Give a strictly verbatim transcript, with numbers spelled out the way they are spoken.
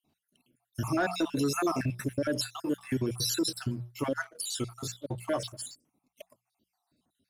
The high-level design provides an overview of the system, product, service, or process.